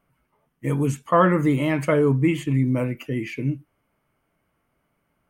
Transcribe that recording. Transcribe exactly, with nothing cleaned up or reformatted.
It was part of the anti-obesity medication.